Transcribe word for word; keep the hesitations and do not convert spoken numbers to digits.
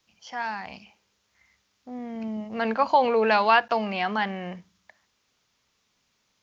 ใช่ อืม มันก็คงรู้แล้วว่าตรงเนี้ยมัน